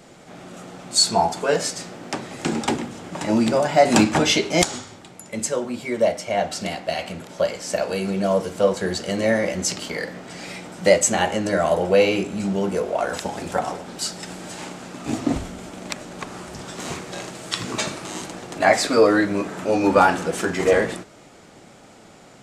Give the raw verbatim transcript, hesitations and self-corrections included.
Small twist. And we go ahead and we push it in until we hear that tab snap back into place. That way we know the filter's in there and secure. If that's not in there all the way, you will get water flowing problems. Next we'll, we'll move on to the Frigidaire.